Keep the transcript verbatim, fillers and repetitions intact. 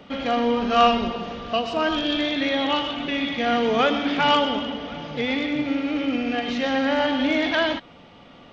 الكوثر فصل لربك وانحر إن شانئك